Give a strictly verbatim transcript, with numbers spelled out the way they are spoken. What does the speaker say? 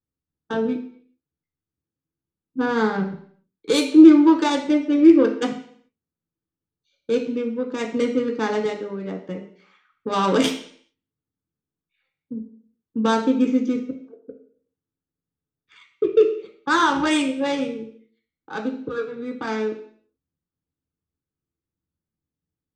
अभी हाँ, एक नींबू काटने से भी होता है। एक नींबू काटने से भी काला जादू हो जाता है। वाह भाई। बाकी किसी चीज से हाँ वही वही। अभी कोई भी पा